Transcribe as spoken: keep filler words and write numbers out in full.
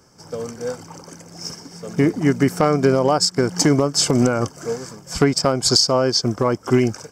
Stonegate. You, you'd be found in Alaska two months from now, frozen. Three times the size and bright green.